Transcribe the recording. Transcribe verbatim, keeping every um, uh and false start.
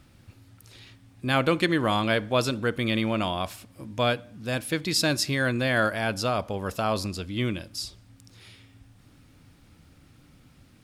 Now, don't get me wrong, I wasn't ripping anyone off, but that fifty cents here and there adds up over thousands of units.